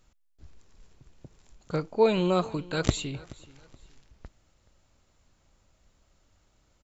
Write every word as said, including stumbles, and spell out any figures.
какой нахуй такси